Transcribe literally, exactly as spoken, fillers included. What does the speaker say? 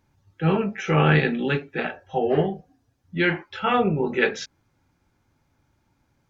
Don't try and lick that pole. Your tongue will get